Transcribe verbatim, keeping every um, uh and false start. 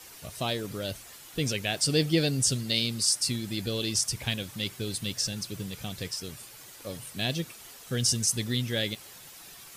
uh, fire breath, things like that. So they've given some names to the abilities to kind of make those make sense within the context of, of Magic. For instance, the green dragon